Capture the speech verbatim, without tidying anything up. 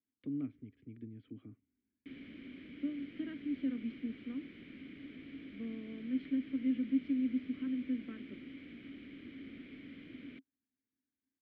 To nas nikt nigdy nie słucha. Bo teraz mi się robi smutno, bo myślę sobie, że bycie niewysłuchanym to jest bardzo